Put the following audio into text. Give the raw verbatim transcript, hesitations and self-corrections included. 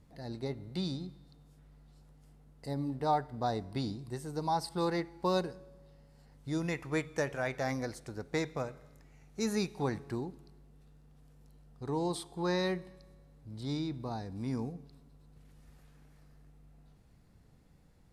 I will get d m dot by b. This is the mass flow rate per unit width at right angles to the paper, is equal to rho squared g by mu